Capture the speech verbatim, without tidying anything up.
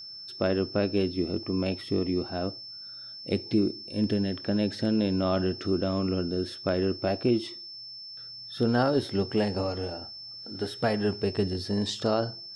Spider package, you have to make sure you have active internet connection in order to download the Spider package. So now it's look like our uh, the Spider package is installed.